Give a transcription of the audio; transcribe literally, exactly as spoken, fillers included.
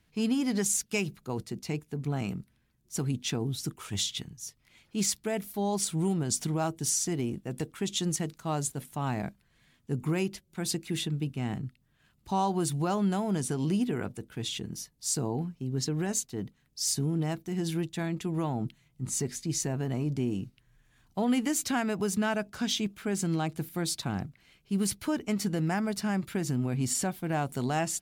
He needed a scapegoat to take the blame, so he chose the Christians. He spread false rumors throughout the city that the Christians had caused the fire. The great persecution began. Paul was well known as a leader of the Christians, so he was arrested soon after his return to Rome in sixty-seven A D. Only this time it was not a cushy prison like the first time. He was put into the Mamertine prison where he suffered out the last